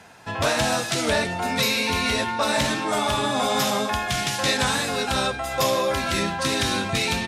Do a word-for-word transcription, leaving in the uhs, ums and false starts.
Well, correct me if I am wrong, and I would love for you to be